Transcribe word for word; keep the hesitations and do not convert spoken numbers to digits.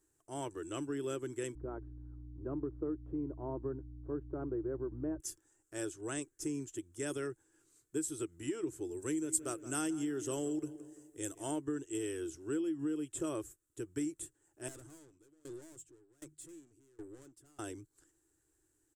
Auburn, number eleven Gamecocks, number thirteen Auburn. First time they've ever met as ranked teams together. This is a beautiful arena. It's about nine years old, and Auburn is really, really tough to beat at home. They've only lost to a ranked team here one time.